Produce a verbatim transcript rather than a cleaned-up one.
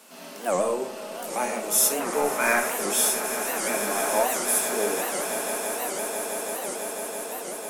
No, I have a single mattress in my office floor.